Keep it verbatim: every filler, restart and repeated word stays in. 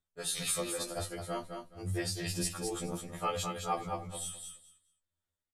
Östlich von Westafrika und westlich des großen afrikanischen Abendlandes.